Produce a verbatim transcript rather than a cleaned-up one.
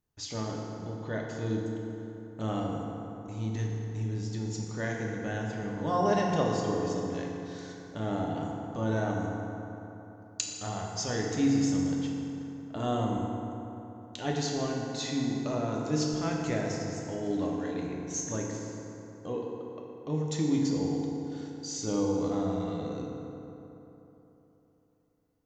restaurant, old crap food. Um, he did. He was doing some crack in the bathroom. Well, I'll let him tell the story someday. Uh, but um, uh, sorry to tease you so much. Um, I just wanted to. Uh, this podcast is old already. It's like oh, over two weeks old. So. Uh,